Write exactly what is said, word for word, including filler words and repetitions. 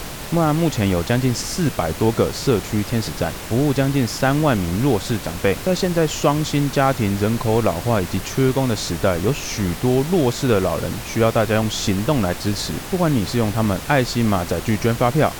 那目前有将近四百多个社区天使站，服务将近三万名弱势长辈。在现在双薪家庭、人口老化以及缺工的时代，有许多弱势的老人需要大家用行动来支持。不管你是用他们爱心马载具捐发票，